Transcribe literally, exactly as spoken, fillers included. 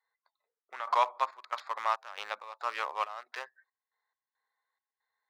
Una coppa fu trasformata in laboratorio volante.